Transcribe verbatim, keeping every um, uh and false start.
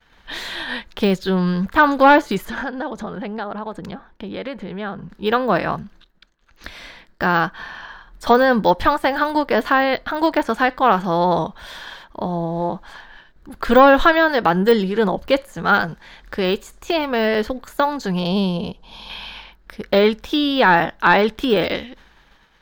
이렇게 좀 탐구할 수 있어야 한다고 저는 생각을 하거든요. 예를 들면 이런 거예요. 그러니까 저는 뭐 평생 한국에 살, 한국에서 살 거라서 어, 그럴 화면을 만들 일은 없겠지만 그 에이치티엠엘 속성 중에 그 엘티알, 알티엘